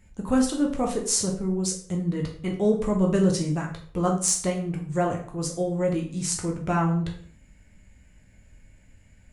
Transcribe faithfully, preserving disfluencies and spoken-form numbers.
The quest of the prophet's slipper was ended. In all probability that blood-stained relic was already eastward bound.